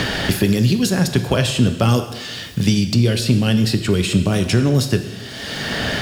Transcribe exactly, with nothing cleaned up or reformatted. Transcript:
And he was asked a question about the D R C mining situation by a journalist at